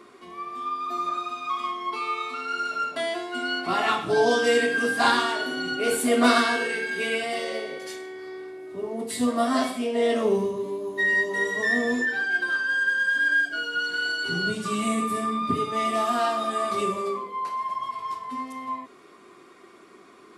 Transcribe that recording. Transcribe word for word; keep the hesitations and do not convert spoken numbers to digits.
Para poder cruzar ese mar que por mucho más dinero que un billete en primera de avión.